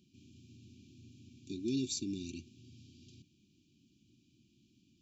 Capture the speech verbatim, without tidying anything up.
Погода в Самаре.